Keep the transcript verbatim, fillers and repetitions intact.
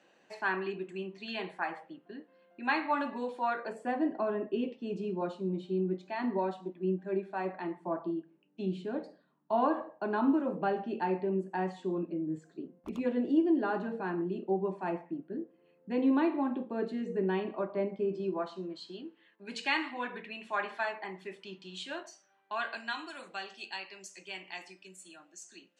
family between three and five people, you might want to go for a seven or an eight kilogram washing machine which can wash between thirty-five and forty t-shirts or a number of bulky items as shown in the screen. If you're an even larger family, over five people, then you might want to purchase the nine or ten kilogram washing machine which can hold between forty-five and fifty t-shirts or a number of bulky items, again as you can see on the screen.